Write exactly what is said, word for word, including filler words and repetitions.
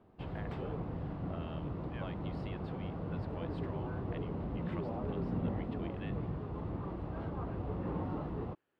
actually. Um, yeah. Like you see a tweet that's quite strong and you, you trust the person that retweeted it.